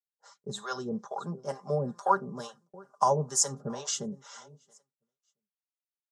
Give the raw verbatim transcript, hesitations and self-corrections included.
is really important. And more importantly, all of this information